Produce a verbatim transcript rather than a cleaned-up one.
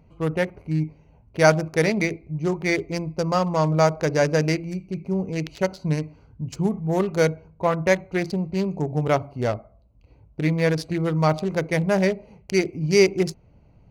Protect की क़यादत करेंगे, जो कि इन तमाम मामलात का जायज़ा लेगी कि क्यों एक शख्स ने झूठ बोलकर कॉन्टैक्ट ट्रेसिंग टीम को गुमराह किया। प्रीमियर स्टीवन मार्शल का कहना है कि ये इस